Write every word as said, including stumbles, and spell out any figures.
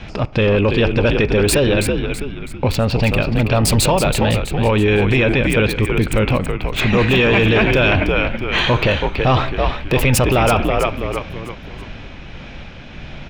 att det låter jättevettigt det du säger. Och sen så tänker jag, men den som sa det här till mig var ju vd för ett stort byggföretag. Så då blir jag ju lite, okej, okay, ja, det finns att lära.